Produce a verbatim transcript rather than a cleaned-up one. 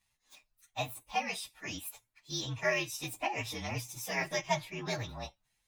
As parish priest, he encouraged his parishioners to serve their country willingly.